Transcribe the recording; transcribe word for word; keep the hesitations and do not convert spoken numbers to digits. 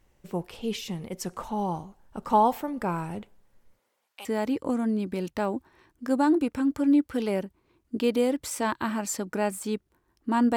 vocation, it's a call, a call from God. हाजोआरि अरननि बेल्टआव गोबां बिफांफोरनि फोलेर, गेदेर फिसा आहार सोबग्रा जिब, मानबाय